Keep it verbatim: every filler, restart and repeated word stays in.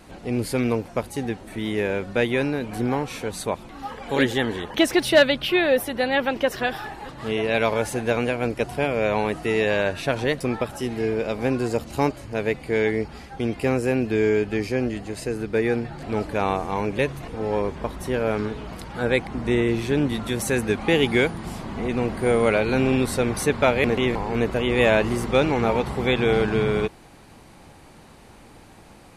Et nous sommes donc partis depuis Bayonne dimanche soir pour les J M J. Qu'est-ce que tu as vécu ces dernières vingt-quatre heures ? Et alors ces dernières vingt-quatre heures ont été chargées. Nous sommes partis de, à vingt-deux heures trente avec une quinzaine de, de jeunes du diocèse de Bayonne, donc à, à Anglette, pour partir avec des jeunes du diocèse de Périgueux. Et donc euh, voilà, là nous nous sommes séparés. On est arrivé à Lisbonne, on a retrouvé le, le